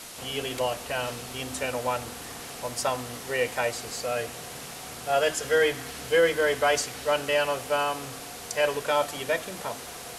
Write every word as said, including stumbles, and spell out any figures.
yearly like um, the internal one on some rare cases. So uh, that's a very, very, very basic rundown of um, how to look after your vacuum pump.